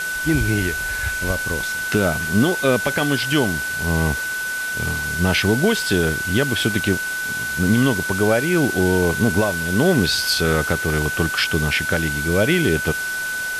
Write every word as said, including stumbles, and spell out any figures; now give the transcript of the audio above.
иные вопросы. Да, ну, пока мы ждем нашего гостя, я бы все-таки немного поговорил о, ну, главная новость, о которой вот только что наши коллеги говорили, это